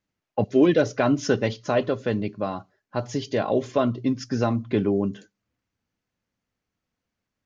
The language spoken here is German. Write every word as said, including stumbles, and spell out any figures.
Obwohl das Ganze recht zeitaufwendig war, hat sich der Aufwand insgesamt gelohnt.